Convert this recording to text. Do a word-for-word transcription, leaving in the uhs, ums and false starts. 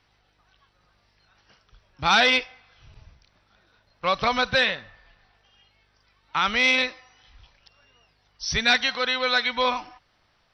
ভাই প্রথমতে আমি চিনাকি কৰিব লাগিব